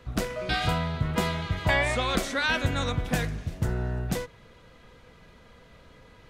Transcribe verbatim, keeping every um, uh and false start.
So I tried another peck.